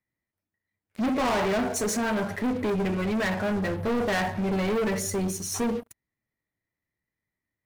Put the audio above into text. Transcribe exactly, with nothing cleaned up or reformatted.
Juba oli otsa saanud gripihirmu nime kandev toode, mille juures seisis silt